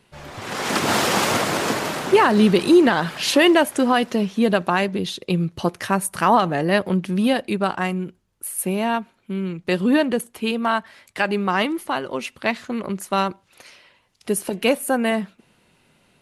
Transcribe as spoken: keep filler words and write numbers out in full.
Ja, liebe Ina, schön, dass du heute hier dabei bist im Podcast Trauerwelle und wir über ein sehr hm, berührendes Thema, gerade in meinem Fall auch sprechen, und zwar das vergessene